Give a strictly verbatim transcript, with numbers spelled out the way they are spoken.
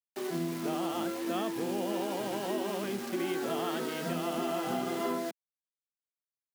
Дать тобой свидание.